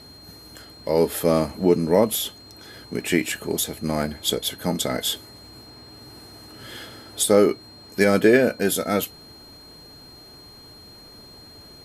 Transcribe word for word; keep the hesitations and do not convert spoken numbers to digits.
of uh, wooden rods, which each of course have nine sets of contacts. So the idea is that as